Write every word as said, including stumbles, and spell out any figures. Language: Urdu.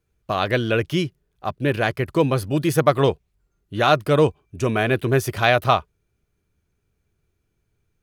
پاگل لڑکی۔ اپنے ریکٹ کو مضبوطی سے پکڑو۔ یاد کرو جو میں نے تمہیں سکھایا تھا۔